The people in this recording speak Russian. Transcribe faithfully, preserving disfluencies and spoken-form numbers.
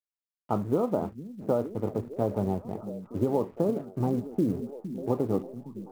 Observer, человек, который посещает занятия, его цель найти вот эти вот